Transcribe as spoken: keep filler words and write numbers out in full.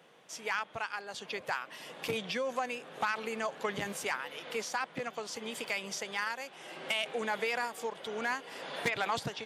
Si apra alla società, che i giovani parlino con gli anziani, che sappiano cosa significa insegnare, è una vera fortuna per la nostra città.